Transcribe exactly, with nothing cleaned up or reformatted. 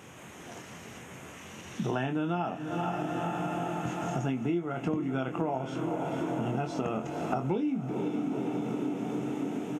The land of Nod. I think Beaver, I told you, got across. And that's, uh, I believe,